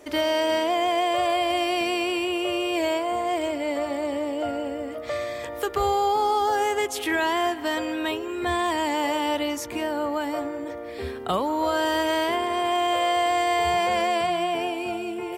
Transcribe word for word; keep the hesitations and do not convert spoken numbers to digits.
The boy that's driving me mad is going away.